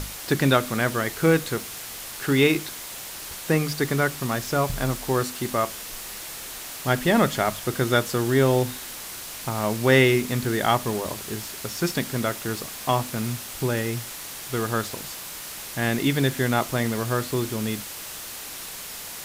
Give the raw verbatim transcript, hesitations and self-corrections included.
to conduct whenever I could, to create things to conduct for myself, and of course keep up my piano chops, because that's a real uh, way into the opera world, is assistant conductors often play the rehearsals. And even if you're not playing the rehearsals, you'll need